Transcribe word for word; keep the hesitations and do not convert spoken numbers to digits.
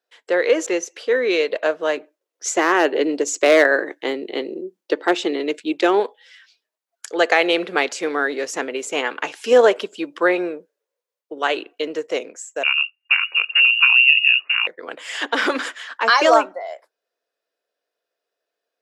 There is this period of, like, sad and despair and and depression, and if you don't like, I named my tumor Yosemite Sam. I feel like if you bring light into things that everyone, um, I I feel like loved it.